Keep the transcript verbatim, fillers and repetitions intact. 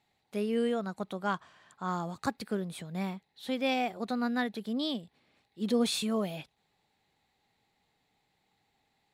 っていうようなことがあ分かってくるんでしょうね。それで大人になる時に移動しようえ